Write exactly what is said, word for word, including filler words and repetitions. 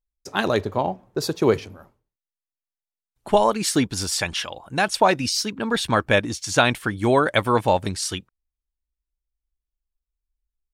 I like to call the Situation Room. Quality sleep is essential, and that's why the Sleep Number Smart Bed is designed for your ever-evolving sleep.